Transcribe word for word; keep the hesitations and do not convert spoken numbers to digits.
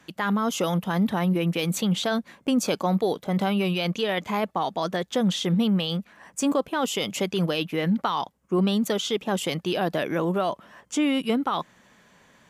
大猫熊团团圆圆庆生，并且公布团团圆圆第二胎宝宝的正式命名，经过票选确定为元宝，乳名则是票选第二的柔柔。至于元宝